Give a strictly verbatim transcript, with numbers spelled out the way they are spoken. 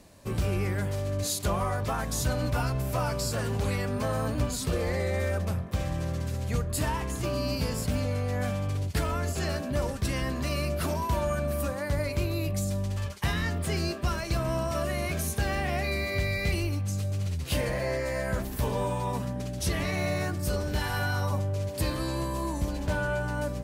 Here, Starbucks and Buttfucks and women's lib. Your taxi is here. Carcinogenic cornflakes, antibiotic steaks. Careful, gentle now, do not